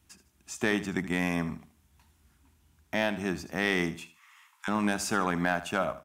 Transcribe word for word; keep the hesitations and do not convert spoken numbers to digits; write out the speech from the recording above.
stage of the game and his age, they don't necessarily match up.